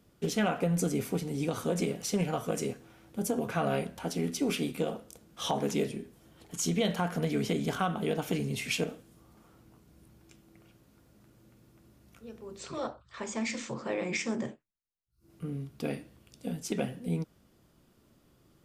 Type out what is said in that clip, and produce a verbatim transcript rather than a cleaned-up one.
实现了跟自己父亲的一个和解，心理上的和解。那在我看来，他其实就是一个好的结局，即便他可能有一些遗憾吧，因为他父亲已经去世了。也不错，好像是符合人设的。嗯，对，基本应。